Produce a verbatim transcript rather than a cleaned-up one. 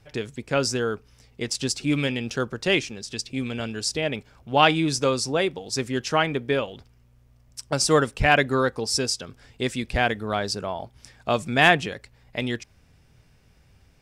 because they're it's just human interpretation, it's just human understanding. Why use those labels if you're trying to build a sort of categorical system, if you categorize it all, of magic, and you're